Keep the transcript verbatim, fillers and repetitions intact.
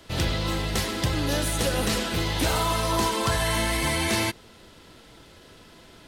Mister Go